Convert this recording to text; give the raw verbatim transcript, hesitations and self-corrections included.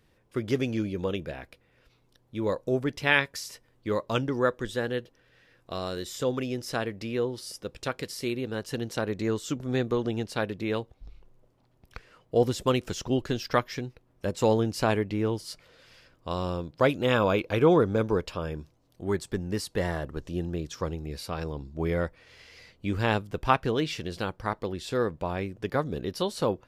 for giving you your money back. You are overtaxed. You're underrepresented. Uh, there's so many insider deals. The Pawtucket Stadium, that's an insider deal. Superman Building, insider deal. All this money for school construction, that's all insider deals. Um, right now, I, I don't remember a time where it's been this bad with the inmates running the asylum, where you have the population is not properly served by the government. It's also